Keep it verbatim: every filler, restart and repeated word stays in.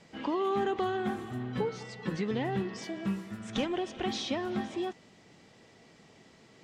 Короба, пусть удивляются, с кем распрощалась я.